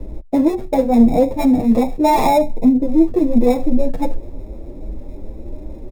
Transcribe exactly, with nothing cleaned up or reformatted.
Er wuchs bei seinen Eltern in Goslar auf und besuchte die dortige Katholische